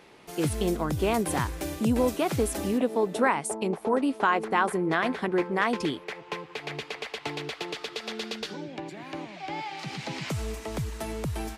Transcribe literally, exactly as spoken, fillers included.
is in organza. You will get this beautiful dress in forty-five thousand nine hundred ninety dollars.